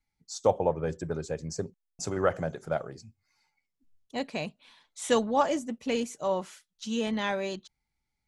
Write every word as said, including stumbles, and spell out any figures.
stop a lot of those debilitating symptoms. So we recommend it for that reason. Okay. So what is the place of G n R H